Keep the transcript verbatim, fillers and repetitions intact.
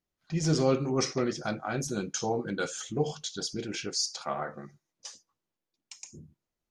Diese sollten ursprünglich einen einzelnen Turm in der Flucht des Mittelschiffs tragen.